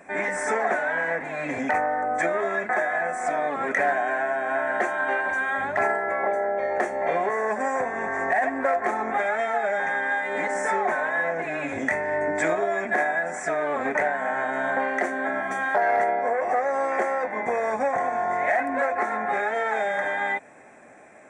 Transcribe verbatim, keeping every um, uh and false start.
ईश्वरी Durga सुधा ओह Annapurna ईश्वरी Durga सुधा